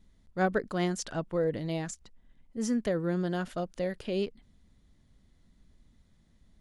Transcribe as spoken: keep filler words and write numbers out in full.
Robert glanced upward and asked, "Isn't there room enough up there, Kate?"